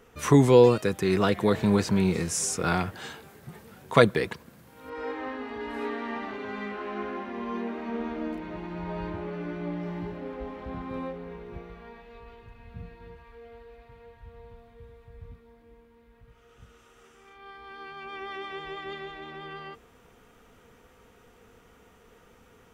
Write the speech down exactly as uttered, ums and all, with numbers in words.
Approval that they like working with me is uh, quite big.